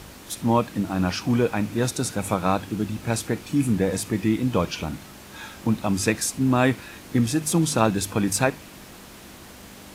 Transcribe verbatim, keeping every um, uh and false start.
Selbstmord in einer Schule ein erstes Referat über die Perspektiven der S P D in Deutschland. Und am sechsten Mai im Sitzungssaal des Polizei